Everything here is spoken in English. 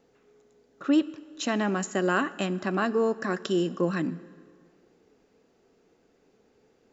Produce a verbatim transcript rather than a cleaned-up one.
crepe chana masala and tamago kake gohan.